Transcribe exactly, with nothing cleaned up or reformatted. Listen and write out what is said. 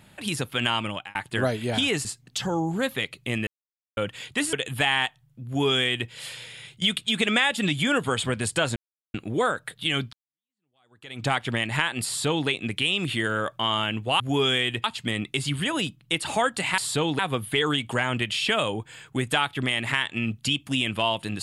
He's a phenomenal actor. Right, yeah. He is terrific in this episode. This is that would you you can imagine the universe where this doesn't work. You know, why we're getting Doctor Manhattan so late in the game here on Watchmen is he really it's hard to have so have a very grounded show with Doctor Manhattan deeply involved in the